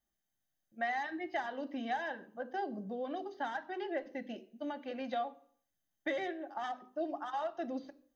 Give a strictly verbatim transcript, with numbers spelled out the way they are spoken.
मैं भी चालू थी यार, मतलब दोनों को साथ में नहीं भेजती थी, तुम अकेली जाओ, फिर आ, तुम आओ तो दूसरे